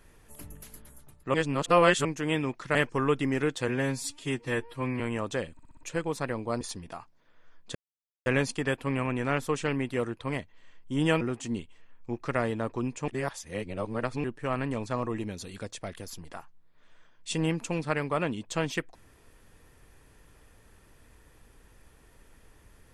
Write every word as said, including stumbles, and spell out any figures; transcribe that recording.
러시아와의 전쟁 중인 우크라이나의 볼로디미르 젤렌스키 대통령이 어제 최고사령관이었습니다. 젤렌스키 대통령은 이날 소셜미디어를 통해 이 년 루준이 우크라이나 군총 대학생이라고 승리를 표하는 영상을 올리면서 이같이 밝혔습니다. 신임 총사령관은 이천십구